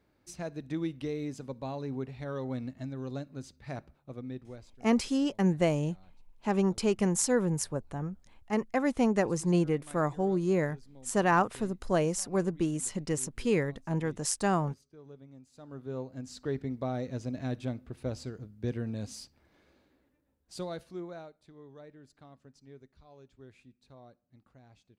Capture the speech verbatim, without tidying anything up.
had the dewy gaze of a Bollywood heroine and the relentless pep of a Midwestern. And he and they, having taken servants with them, and everything that was needed for a whole year, set out for the place where the bees had disappeared under the stone. Still living in Somerville and scraping by as an adjunct professor of bitterness. So I flew out to a writers' conference near the college where she taught and crashed at